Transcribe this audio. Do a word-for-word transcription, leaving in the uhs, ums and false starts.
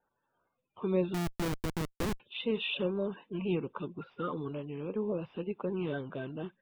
nkomeza umurimo nshishamo nkiruka gusa umunaniro wari wose ariko nkihangana